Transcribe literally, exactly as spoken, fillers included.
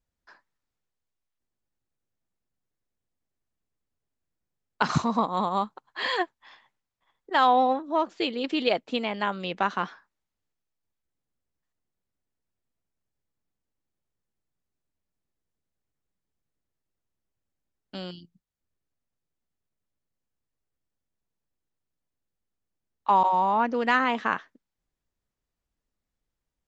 อ๋อแล้วพวกซีรีส์พีเรียดที่แนะนำมีปะคะอืมอ๋อดูได้ค่ะ